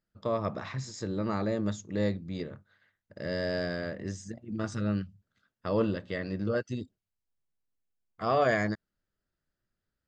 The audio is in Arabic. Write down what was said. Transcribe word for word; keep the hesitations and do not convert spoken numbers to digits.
هبقى حاسس ان انا عليا مسؤولية كبيرة. آه ازاي مثلا؟ هقول لك يعني دلوقتي. اه يعني